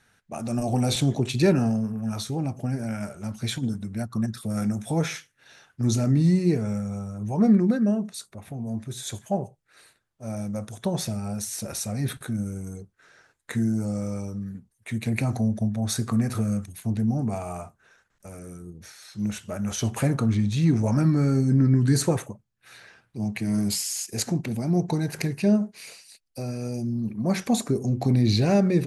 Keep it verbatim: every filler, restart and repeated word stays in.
Bah, dans nos relations quotidiennes, on, on a souvent l'impre- euh, l'impression de, de bien connaître euh, nos proches, nos amis, euh, voire même nous-mêmes, hein, parce que parfois on, on peut se surprendre. Euh, bah, pourtant, ça, ça, ça arrive que, que, euh, que quelqu'un qu'on qu'on pensait connaître euh, profondément bah, euh, nous, bah, nous surprenne, comme j'ai dit, voire même euh, nous, nous déçoive, quoi. Donc, euh, est-ce qu'on peut vraiment connaître quelqu'un? Euh, moi, je pense qu'on ne connaît jamais